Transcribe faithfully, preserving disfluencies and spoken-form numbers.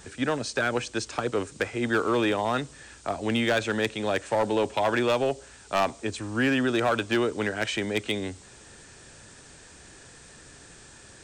If you don't establish this type of behavior early on, uh, when you guys are making like far below poverty level, um, it's really, really hard to do it when you're actually making